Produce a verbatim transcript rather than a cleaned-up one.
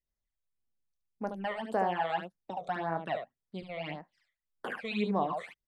มันน่าจะออกมาแบบยังไงอะครีมเหรอ